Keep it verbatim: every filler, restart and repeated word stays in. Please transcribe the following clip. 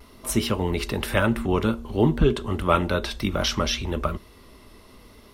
Sicherung nicht entfernt wurde, rumpelt und wandert die Waschmaschine beim